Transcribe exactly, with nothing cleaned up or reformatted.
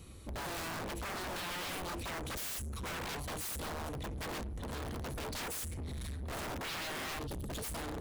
Uh, if you're online, you can just call our office and pick them up uh, at the desk. Uh, or you can just um,